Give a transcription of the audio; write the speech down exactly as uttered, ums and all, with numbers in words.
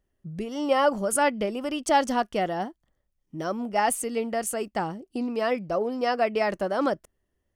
ಬಿಲ್ನ್ಯಾಗ್ ಹೊಸಾ delivery charge ಹಾಕ್ಯಾರ, ನಮ್ ಗ್ಯಾಸ್ ಸಿಲಿಂಡರ್ ಸೈತ ಇನ್ಮ್ಯಾಲ್ ಡೌಲ್ನ್ಯಾಗ್ ಅಡ್ಯಾಡ್ತದ ಮತ್!